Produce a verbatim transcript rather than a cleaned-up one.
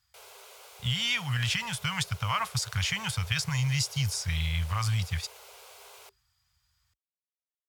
и увеличению стоимости товаров и сокращению, соответственно, инвестиций в развитие.